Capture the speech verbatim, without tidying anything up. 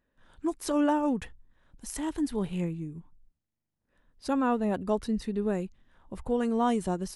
"Not so loud! The servants will hear you." Somehow they had got into the way of calling Liza the